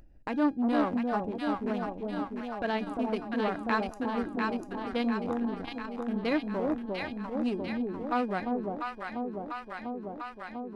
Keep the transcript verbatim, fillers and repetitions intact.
I don't know how to explain, but I see that you are absolutely genuine, and therefore you are right.